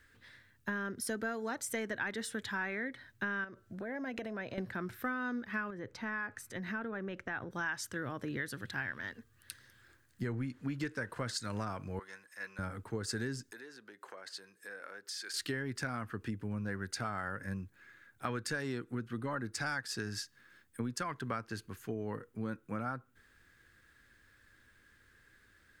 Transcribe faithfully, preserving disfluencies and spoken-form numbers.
Um, so, Bo, let's say that I just retired. Um, where am I getting my income from? How is it taxed? And how do I make that last through all the years of retirement? Yeah, we, we get that question a lot, Morgan. And, uh, of course, it is it is a big question. Uh, it's a scary time for people when they retire. And I would tell you, with regard to taxes, and we talked about this before, when, when I